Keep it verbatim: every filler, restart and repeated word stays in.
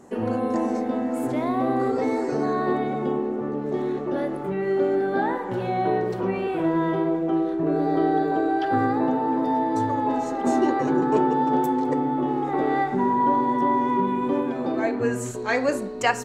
I was, I was desperate.